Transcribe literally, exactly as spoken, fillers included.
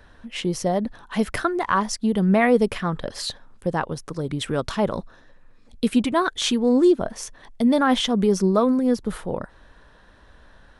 she said. "I've come to ask you to marry the Countess," for that was the lady's real title. "If you do not, she will leave us, and then I shall be as lonely as before."